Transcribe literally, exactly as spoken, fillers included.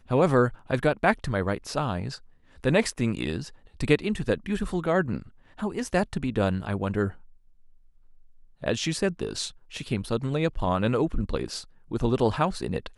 However, I've got back to my right size. The next thing is to get into that beautiful garden. How is that to be done, I wonder?" As she said this, she came suddenly upon an open place, with a little house in it,